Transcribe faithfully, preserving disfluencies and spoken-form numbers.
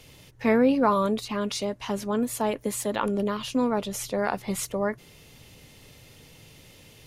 Prairie Ronde Township has one site listed on the National Register of Historic